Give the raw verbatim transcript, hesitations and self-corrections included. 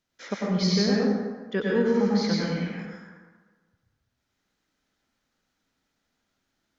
fournisseur de hauts fonctionnaires.